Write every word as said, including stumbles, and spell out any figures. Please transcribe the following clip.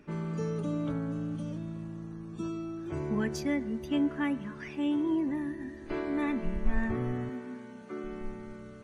我这里天快要黑了，哪里啊？